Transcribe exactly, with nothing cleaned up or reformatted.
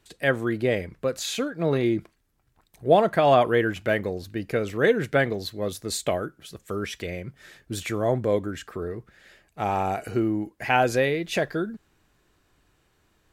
every game. But certainly want to call out Raiders-Bengals because Raiders-Bengals was the start. It was the first game. It was Jerome Boger's crew, uh, who has a checkered